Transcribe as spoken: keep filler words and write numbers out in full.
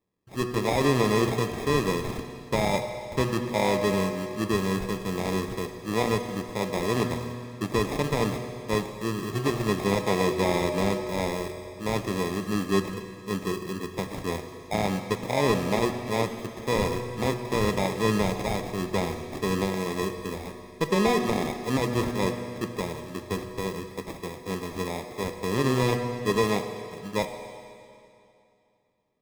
We're providing an A S I C service that could be called in either an A S I C or not A S I C. We want it to be called by anybody. Because sometimes, like, he gives an example of uh, not, uh, not to the new goods into, into Texas. Um, the caller might want to care, might care about when that's actually done, so they're not going to wait for that. But they might not. They might just, like, keep going, because apparently Texas handles it all correctly anyway, so they're not